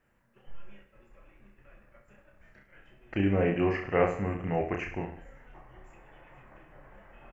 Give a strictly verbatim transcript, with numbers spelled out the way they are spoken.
ты найдешь красную кнопочку